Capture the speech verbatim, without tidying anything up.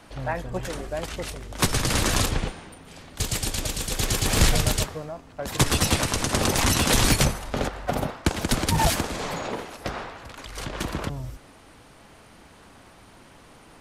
Bank pushing me, bank pushing me. Thrown up, I can